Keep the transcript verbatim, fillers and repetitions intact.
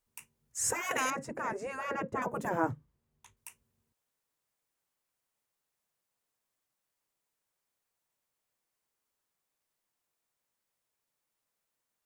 Sale ya ci kaji ranar Takutaha.